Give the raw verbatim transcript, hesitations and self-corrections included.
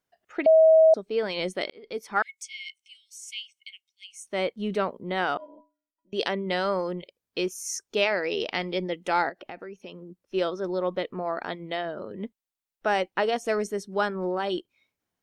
pretty feeling is that it's hard to feel safe in a place that you don't know. The unknown is scary, and in the dark, everything feels a little bit more unknown. But I guess there was this one light